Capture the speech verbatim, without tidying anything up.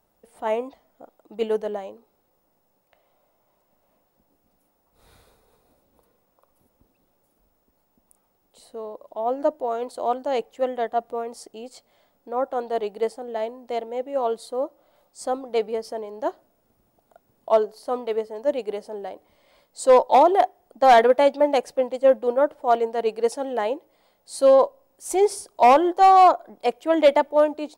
find uh, below the line. So, all the points, all the actual data points is not on the regression line, there may be also some deviation in the all some deviation in the regression line. So, all uh, the advertisement expenditure do not fall in the regression line. So, since all the actual data point is